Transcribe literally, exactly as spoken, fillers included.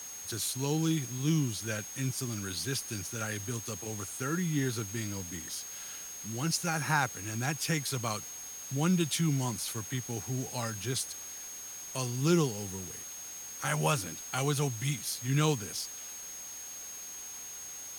to slowly lose that insulin resistance that I had built up over thirty years of being obese. Once that happened, and that takes about one to two months for people who are just a little overweight. I wasn't. I was obese. You know this.